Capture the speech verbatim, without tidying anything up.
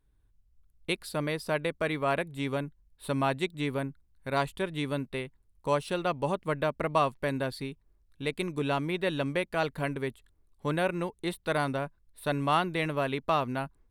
ਇੱਕ ਸਮੇਂ ਸਾਡੇ ਪਰਿਵਾਰਕ ਜੀਵਨ, ਸਮਾਜਿਕ ਜੀਵਨ, ਰਾਸ਼ਟਰ ਜੀਵਨ ਤੇ ਕੌਸ਼ਲ ਦਾ ਬਹੁਤ ਵੱਡਾ ਪ੍ਰਭਾਵ ਪੈਂਦਾ ਸੀ, ਲੇਕਿਨ ਗੁਲਾਮੀ ਦੇ ਲੰਬੇ ਕਾਲਖੰਡ ਵਿੱਚ ਹੁਨਰ ਨੂੰ ਇਸ ਤਰ੍ਹਾਂ ਦਾ ਸਨਮਾਨ ਦੇਣ ਵਾਲੀ ਭਾਵਨਾ